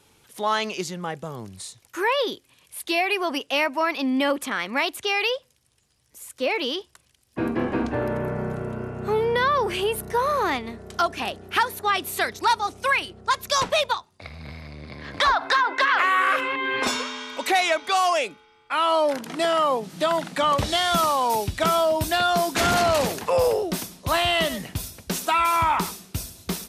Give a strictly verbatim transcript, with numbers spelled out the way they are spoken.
Flying is in my bones. Great! Scaredy will be airborne in no time, right, Scaredy? Scaredy? Oh no, he's gone. Okay, house-wide search, level three. Let's go, people! Go, go, go! Ah! Okay, I'm going. Oh, no, don't go, no! Go, no, go! Ooh, land! Stop!